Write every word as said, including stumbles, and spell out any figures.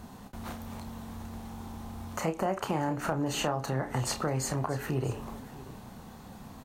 Take that can from the shelter and spray some graffiti.